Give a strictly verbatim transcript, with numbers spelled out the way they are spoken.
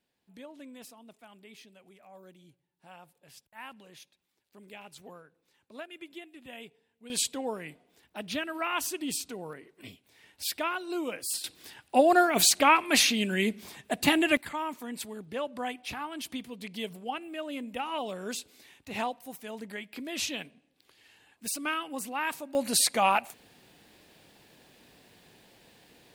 building this on the foundation that we already have established from God's word. But let me begin today with a story, a generosity story. Scott Lewis, owner of Scott Machinery, attended a conference where Bill Bright challenged people to give one million dollars to help fulfill the Great Commission. This amount was laughable to Scott.